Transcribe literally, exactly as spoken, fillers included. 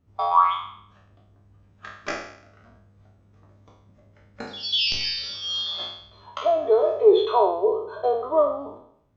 Tender is tall and room